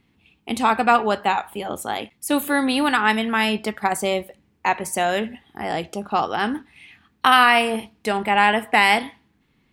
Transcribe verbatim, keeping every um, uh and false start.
and talk about what that feels like. So for me, when I'm in my depressive episode, I like to call them, I don't get out of bed.